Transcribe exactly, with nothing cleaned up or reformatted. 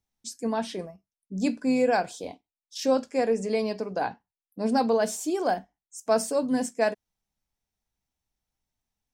машины. Гибкая иерархия, четкое разделение труда. Нужна была сила, способная скоординировать